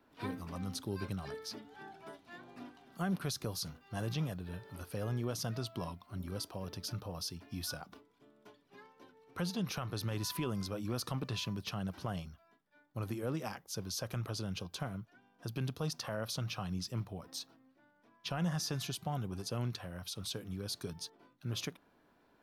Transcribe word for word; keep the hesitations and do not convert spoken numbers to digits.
here at the London School of Economics. I'm Chris Gilson, Managing Editor of the Phelan U S Center's blog on U S politics and policy, U S A P. President Trump has made his feelings about U S competition with China plain. One of the early acts of his second presidential term has been to place tariffs on Chinese imports. China has since responded with its own tariffs on certain U S goods and restrict